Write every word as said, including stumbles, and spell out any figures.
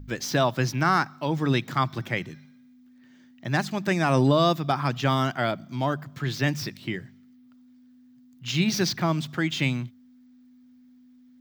of itself is not overly complicated. And that's one thing that I love about how John, uh, Mark presents it here. Jesus comes preaching